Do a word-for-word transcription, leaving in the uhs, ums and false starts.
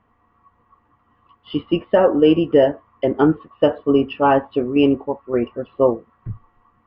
She seeks out Lady Death and unsuccessfully tries to reincorporate her soul.